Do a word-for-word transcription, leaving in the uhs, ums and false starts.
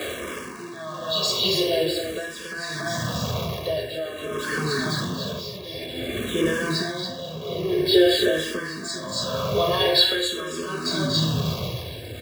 You know, just use it as your best friend. That journey was consequences. You know what I'm saying? Just as friends. When I express my feelings,